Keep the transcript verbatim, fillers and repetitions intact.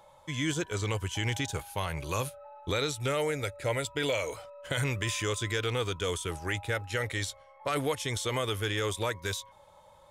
You use it as an opportunity to find love? Let us know in the comments below. And be sure to get another dose of Recap Junkies by watching some other videos like this